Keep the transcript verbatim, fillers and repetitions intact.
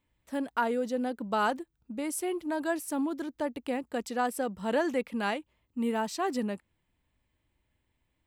Marathon आयोजनक बाद Besant नगर समुद्र तटकेँ कचरासँ भरल देखनाइ निराशाजनक ।